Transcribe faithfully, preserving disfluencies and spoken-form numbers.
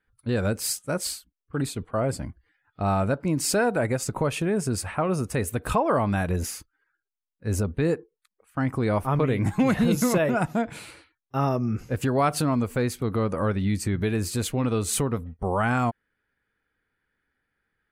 Yeah, that's that's pretty surprising. Uh, that being said, I guess the question is, is how does it taste? The color on that is is a bit, frankly, off-putting. I mean, when you say, um, if you're watching on the Facebook or the, or the YouTube, it is just one of those sort of brown.